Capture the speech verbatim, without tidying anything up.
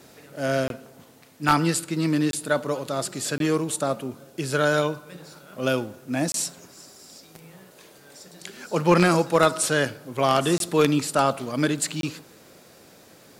náměstkyni ministra pro otázky seniorů státu Izrael Leu Ness, odborného poradce vlády Spojených států amerických